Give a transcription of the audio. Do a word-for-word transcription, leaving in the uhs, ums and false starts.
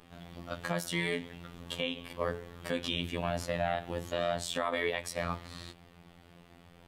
a custard cake or cookie, if you want to say that, with a strawberry exhale.